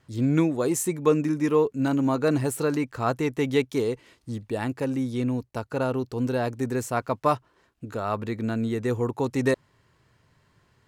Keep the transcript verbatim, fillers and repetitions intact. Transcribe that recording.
ಇನ್ನೂ ವಯಸ್ಸಿಗ್ ಬಂದಿಲ್ದಿರೋ ನನ್ ಮಗನ್ ಹೆಸ್ರಲ್ಲಿ ಖಾತೆ ತೆಗ್ಯಕ್ಕೆ ಈ ಬ್ಯಾಂಕಲ್ಲಿ ಏನೂ ತಕರಾರು, ತೊಂದ್ರೆ ಆಗ್ದಿದ್ರೆ ಸಾಕಪ್ಪ! ಗಾಬ್ರಿಗ್ ನನ್ ಎದೆ ಹೊಡ್ಕೋತಿದೆ.